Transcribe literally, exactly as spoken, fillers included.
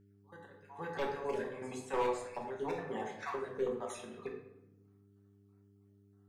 Витрати органів місцевого самоврядування виникли внаслідок